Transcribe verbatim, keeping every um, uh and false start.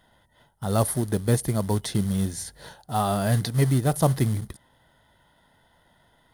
Alafu, the best thing about him is, uh, and maybe that's something